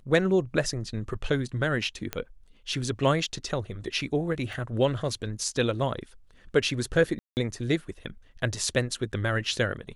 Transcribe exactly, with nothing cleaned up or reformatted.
When Lord Blessington proposed marriage to her, she was obliged to tell him that she already had one husband still alive, but she was perfectly willing to live with him and dispense with the marriage ceremony.